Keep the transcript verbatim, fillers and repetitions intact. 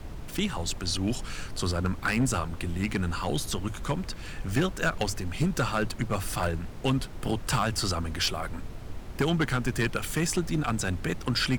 Viehhausbesuch zu seinem einsam gelegenen Haus zurückkommt, wird er aus dem Hinterhalt überfallen und brutal zusammengeschlagen. Der unbekannte Täter fesselt ihn an sein Bett und schlägt